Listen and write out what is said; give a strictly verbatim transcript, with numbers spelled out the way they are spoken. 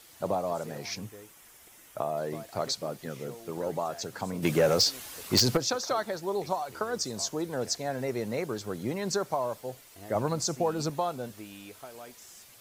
about automation. Uh, he talks about, you know, the, the robots are coming to get us. He says, but Shustark has little currency in Sweden or its Scandinavian neighbors where unions are powerful, government support is abundant.